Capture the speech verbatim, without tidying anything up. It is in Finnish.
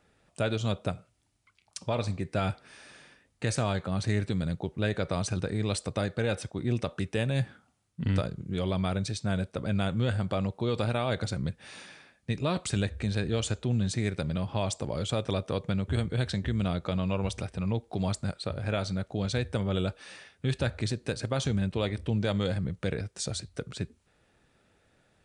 täytyy sanoa, että varsinkin tämä kesäaikaan siirtyminen, kun leikataan sieltä illasta, tai periaatteessa kun ilta pitenee, mm. tai jollain määrin siis näin, että enää myöhempään nukkuu, jota herää aikaisemmin, niin lapsillekin se, jos se tunnin siirtäminen on haastavaa. Jos ajatellaan, että olet mennyt yhdeksänkymmentä aikaan, on normaalisti lähtenyt nukkumaan, sitten herää sinne kuusi seitsemän välillä, niin yhtäkkiä sitten se väsyminen tuleekin tuntia myöhemmin periaatteessa sitten, sitten